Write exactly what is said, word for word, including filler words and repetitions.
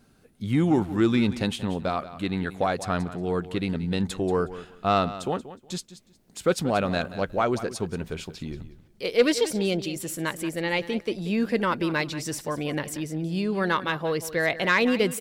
you were really intentional about getting your quiet time with the Lord, getting a mentor. Um, so I want, just spread some light on that. Like, why was that so beneficial to you? It was just me and Jesus in that season. And I think that you could not be my Jesus for me in that season. You were not my Holy Spirit. And I needed